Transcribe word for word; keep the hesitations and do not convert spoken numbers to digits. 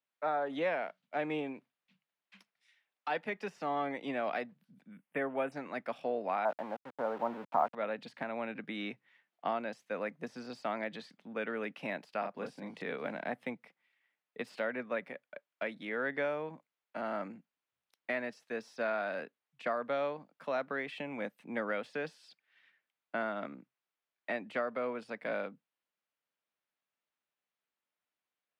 Uh, yeah. I mean, I picked a song, you know, I there wasn't like a whole lot I necessarily wanted to talk about. I just kind of wanted to be honest that like this is a song I just literally can't stop listening to. And I think it started like a year ago. Um, and it's this uh, Jarbo collaboration with Neurosis. Um, and Jarbo was like a